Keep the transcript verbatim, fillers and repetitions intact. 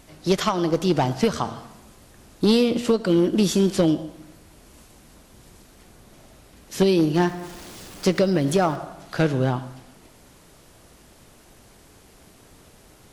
一套那个地板最好。人说更立心宗，所以你看，这根本教可主要。